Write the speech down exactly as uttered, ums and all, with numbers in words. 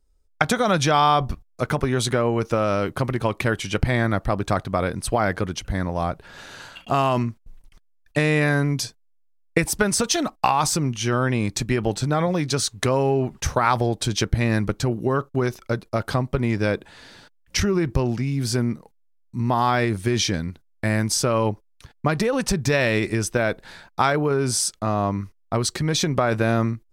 I took on a job a couple years ago with a company called Character Japan. I probably talked about it. And it's why I go to Japan a lot. Um, and it's been such an awesome journey to be able to not only just go travel to Japan, but to work with a, a company that truly believes in my vision. And so my daily today is that I was, um, I was commissioned by them